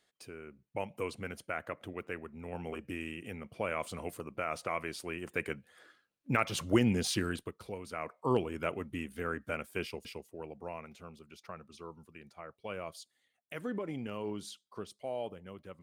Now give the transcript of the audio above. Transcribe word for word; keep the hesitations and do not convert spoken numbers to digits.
to bump those minutes back up to what they would normally be in the playoffs and hope for the best. Obviously, if they could not just win this series, but close out early, that would be very beneficial for LeBron in terms of just trying to preserve him for the entire playoffs. Everybody knows Chris Paul. They know Devin